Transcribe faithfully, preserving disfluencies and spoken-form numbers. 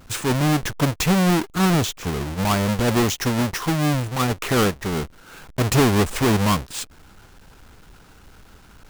is for me to continue earnestly my endeavors to retrieve my character until the three months.